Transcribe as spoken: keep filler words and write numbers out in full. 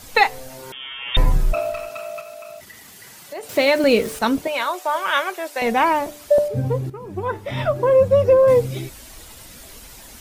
This sadly is something else. I'm, I'm gonna just say that. What, what is he doing?